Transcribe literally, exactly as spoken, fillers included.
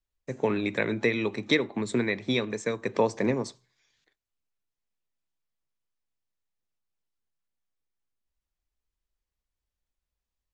con literalmente lo que quiero, como es una energía, un deseo que todos tenemos.